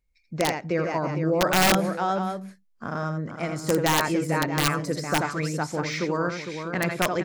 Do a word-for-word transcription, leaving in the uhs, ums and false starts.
that there that are there more of, of um, and so that is that amount of suffering for sure. And I felt like